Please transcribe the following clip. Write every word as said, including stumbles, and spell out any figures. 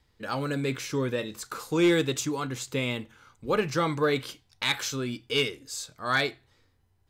I want to make sure that it's clear that you understand what a drum break actually is, all right?